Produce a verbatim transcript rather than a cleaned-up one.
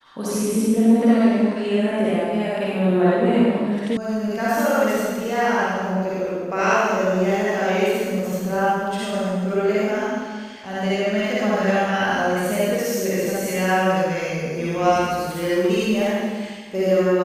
o si simplemente tenemos que ir a una terapia que nos evalúe. No estoy. Bueno, en mi caso me sentía como que preocupada, me dolía la cabeza y me concentraba mucho en un problema. Anteriormente, cuando era más adolescente, sufrí esa ansiedad que me llevó a sufrir bulimia, pero